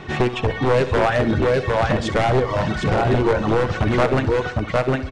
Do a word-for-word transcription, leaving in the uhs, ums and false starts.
future wherever I am, wherever I am, Australia or Australia, anywhere in the world from travelling, world from travelling.